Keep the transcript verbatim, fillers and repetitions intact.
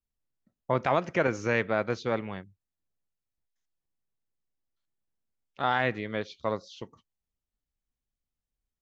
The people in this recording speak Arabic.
هو انت عملت كده ازاي بقى؟ ده سؤال مهم. آه عادي، ماشي خلاص، شكرا.